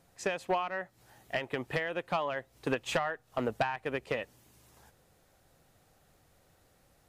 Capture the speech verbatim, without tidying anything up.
excess water and compare the color to the chart on the back of the kit.